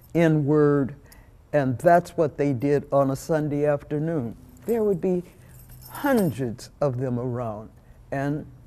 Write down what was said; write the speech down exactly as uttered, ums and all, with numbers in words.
in Word, and that's what they did on a Sunday afternoon. There would be hundreds of them around, and